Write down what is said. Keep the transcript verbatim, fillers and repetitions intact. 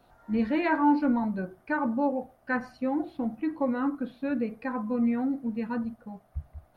Les réarrangements de carbocation sont plus communs que ceux des carbonions ou des radicaux.